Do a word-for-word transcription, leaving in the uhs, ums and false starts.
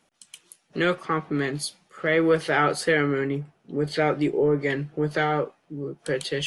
No compliments. Pray without ceremony, without the organ, without repetition.